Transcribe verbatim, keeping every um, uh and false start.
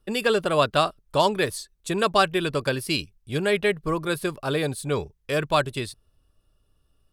ఎన్నికల తర్వాత కాంగ్రెస్ చిన్న పార్టీలతో కలిసి యునైటెడ్ ప్రోగ్రెసివ్ అలయన్స్ను ఏర్పాటు చేసి.